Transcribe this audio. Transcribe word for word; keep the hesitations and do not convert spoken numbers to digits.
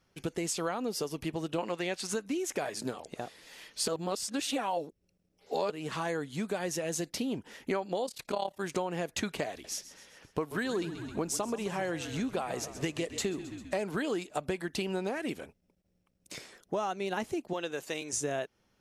but they surround themselves with people that don't know the answers that these guys know. Yeah. So must the show or they hire you guys as a team. You know, most golfers don't have two caddies. But really, when somebody hires you guys, they get two. And really, a bigger team than that even. Well, I mean, I think one of the things that